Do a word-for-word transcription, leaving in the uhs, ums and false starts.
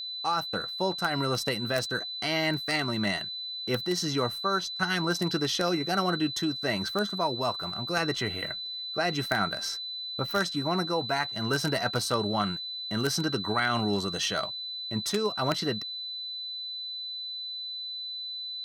author, full-time real estate investor, and family man. If this is your first time listening to the show, you're going to want to do two things. First of all, welcome. I'm glad that you're here. Glad you found us. But first, you want to go back and listen to episode one and listen to the ground rules of the show. And two, I want you to